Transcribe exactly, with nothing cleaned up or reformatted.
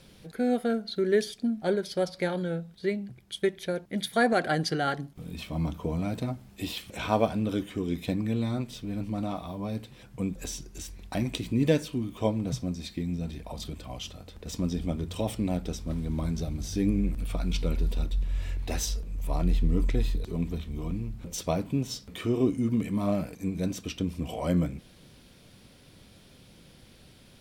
Chöre, Solisten, alles, was gerne singt, zwitschert, ins Freibad einzuladen. Ich war mal Chorleiter. Ich habe andere Chöre kennengelernt während meiner Arbeit und es ist eigentlich nie dazu gekommen, dass man sich gegenseitig ausgetauscht hat. Dass man sich mal getroffen hat, dass man gemeinsames Singen veranstaltet hat. Das war nicht möglich, aus irgendwelchen Gründen. Zweitens, Chöre üben immer in ganz bestimmten Räumen.